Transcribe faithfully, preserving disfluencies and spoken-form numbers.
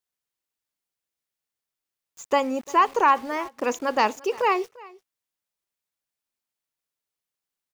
Станица Отрадная, Краснодарский край.